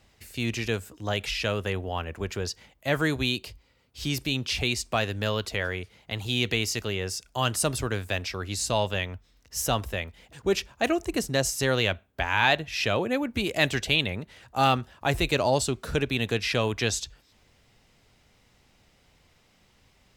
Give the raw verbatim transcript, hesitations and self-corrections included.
fugitive-like show they wanted, which was every week he's being chased by the military, and he basically is on some sort of venture. He's solving something, which I don't think is necessarily a bad show, and it would be entertaining. Um, I think it also could have been a good show just